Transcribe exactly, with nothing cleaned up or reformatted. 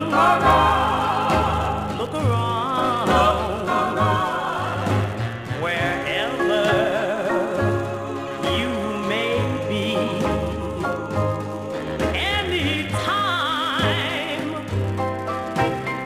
Look around, look around, look around. Wherever you may be, anytime